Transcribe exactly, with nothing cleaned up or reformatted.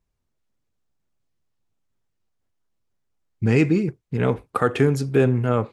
Maybe, you know, cartoons have been uh,